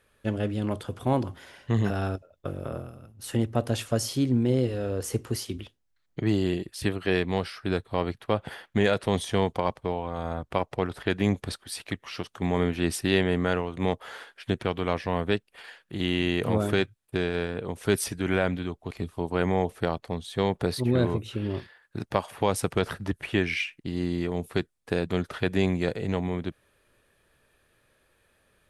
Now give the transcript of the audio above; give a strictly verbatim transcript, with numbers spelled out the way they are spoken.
J'aimerais bien l'entreprendre. Mhm. Euh, euh, ce n'est pas tâche facile, mais euh, c'est possible. Oui, c'est vrai, moi je suis d'accord avec toi, mais attention par rapport à, par rapport au trading, parce que c'est quelque chose que moi-même j'ai essayé, mais malheureusement je n'ai perdu de l'argent avec. Et en Ouais, fait, euh, en fait c'est de l'âme de deux côtés, il faut vraiment faire attention parce ouais, que effectivement. parfois ça peut être des pièges. Et en fait, euh, dans le trading, il y a énormément de